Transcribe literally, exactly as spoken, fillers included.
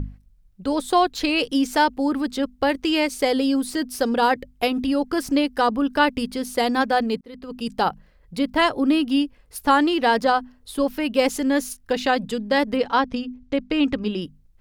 दो सौ छे ईसा पूर्व च परतियै सेलेयूसिद सम्राट एंटिओकस ने काबुल घाटी च सैना दा नेतृत्व कीता, जित्थै उ'नें गी स्थानी राजा सोफेगैसेनस कशा जुद्धै दे हाथी ते भेंट मिली।